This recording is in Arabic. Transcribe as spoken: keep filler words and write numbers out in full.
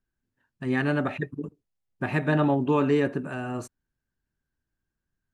يعني انا بحب بحب انا موضوع اللي هي تبقى